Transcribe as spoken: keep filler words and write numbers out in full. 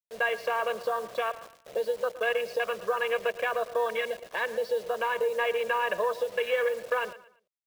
Day silence on top. This is the thirty-seventh running of the Californian, and this is the nineteen eighty-nine Horse of the Year in front.